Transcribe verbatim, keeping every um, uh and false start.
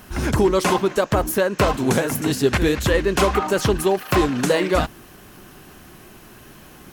Cooler Spruch mit der Plazenta, du hässliche Bitch. Ey, den Joke gibt es schon so viel länger.